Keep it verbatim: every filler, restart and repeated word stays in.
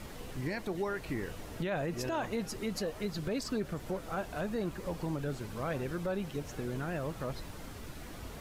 You have to work here. Yeah, it's not. Know? It's it's a it's basically a perform. I, I think Oklahoma does it right. Everybody gets their N I L across